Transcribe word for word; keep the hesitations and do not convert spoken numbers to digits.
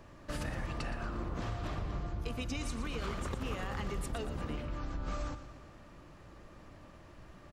Fairy tale. If it is real, it's here and it's over me.